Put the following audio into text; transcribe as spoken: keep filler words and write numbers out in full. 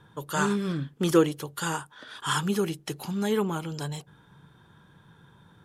とか、うん、緑とか、ああ、緑ってこんな色もあるんだね。